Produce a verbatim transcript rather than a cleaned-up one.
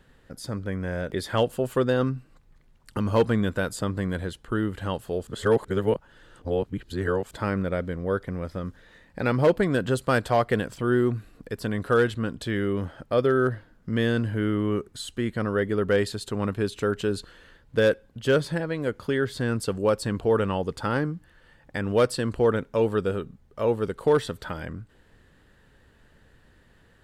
That's something that is helpful for them. I'm hoping that that's something that has proved helpful for the whole time that I've been working with them. And I'm hoping that just by talking it through, it's an encouragement to other men who speak on a regular basis to one of his churches, that just having a clear sense of what's important all the time and what's important over the over the course of time